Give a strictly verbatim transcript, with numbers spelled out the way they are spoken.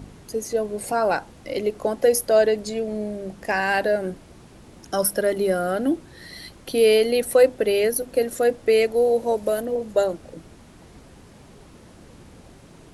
Não sei se já ouviu falar. Ele conta a história de um cara australiano que ele foi preso, que ele foi pego roubando o banco.